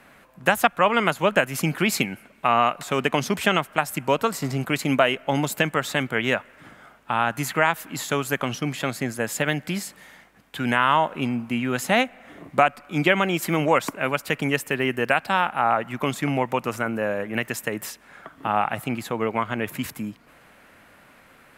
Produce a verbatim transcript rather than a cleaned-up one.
That's a problem as well that is increasing. Uh, so the consumption of plastic bottles is increasing by almost ten percent per year. Uh, this graph shows the consumption since the seventies to now in the U S A. But in Germany, it's even worse. I was checking yesterday the data. Uh, you consume more bottles than the United States. Uh, I think it's over one hundred fifty